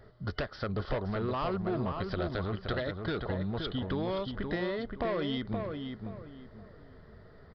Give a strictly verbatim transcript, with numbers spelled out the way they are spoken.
The Text and the Form è l'album, questa è la title track con Mosquito ospite, poi